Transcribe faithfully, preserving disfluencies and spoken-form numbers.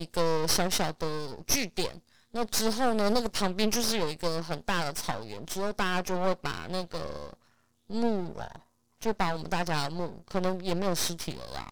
一个小小的据点。那之后呢，那个旁边就是有一个很大的草原，之后大家就会把那个墓啊，就把我们大家的墓，可能也没有尸体了啦，